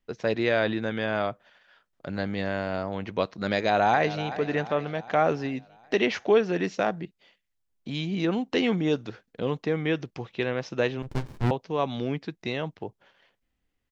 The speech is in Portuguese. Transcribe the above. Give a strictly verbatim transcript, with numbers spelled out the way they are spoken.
Eu estaria ali na minha, na minha, onde boto, na minha garagem e poderia entrar na minha casa e teria as coisas ali, sabe? E eu não tenho medo. Eu não tenho medo porque na minha cidade eu não volto há muito tempo.